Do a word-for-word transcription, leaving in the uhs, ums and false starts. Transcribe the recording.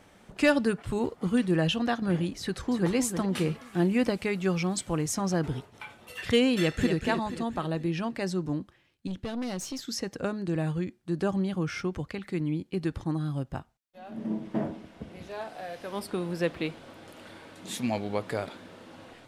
Cœur de Pau, rue de la Gendarmerie, se trouve l'Estanguet, un lieu d'accueil d'urgence pour les sans-abri. Créé il y a plus de quarante ans par l'abbé Jean Casaubon, il permet à six ou sept hommes de la rue de dormir au chaud pour quelques nuits et de prendre un repas. Déjà, déjà euh, comment est-ce que vous vous appelez ? Chouma Boubacar.